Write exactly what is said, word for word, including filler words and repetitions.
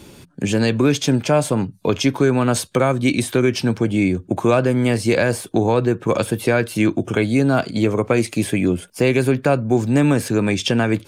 Вже найближчим часом очікуємо на справді історичну подію – укладення з ЄС угоди про асоціацію Україна – Європейський Союз. Цей результат був немислимий ще навіть